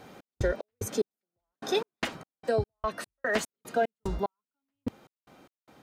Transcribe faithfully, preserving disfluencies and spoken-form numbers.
Always keep walking. So walk first. It's going to lock